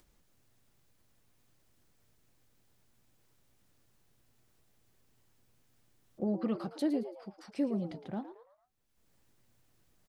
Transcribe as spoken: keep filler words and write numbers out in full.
어, 그래, 갑자기 국- 국회의원이 됐더라?